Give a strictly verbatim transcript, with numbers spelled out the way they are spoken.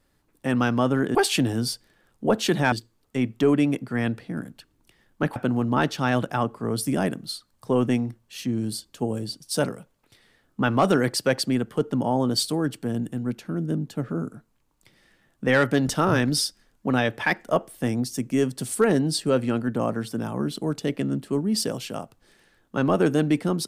And my mother, the question is, what should happen as a doting grandparent? My question when my child outgrows the items, clothing, shoes, toys, et cetera. My mother expects me to put them all in a storage bin and return them to her. There have been times when I have packed up things to give to friends who have younger daughters than ours or taken them to a resale shop. My mother then becomes